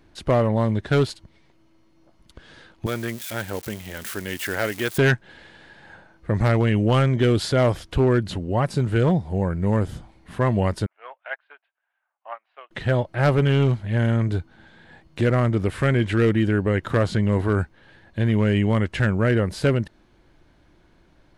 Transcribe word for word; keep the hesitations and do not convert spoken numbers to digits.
spot along the coast, lending a helping hand for nature. How to get there? From Highway one, go south towards Watsonville, or north from Watsonville, exit on Soquel Avenue, and get onto the frontage road either by crossing over. Anyway, you want to turn right on seventeen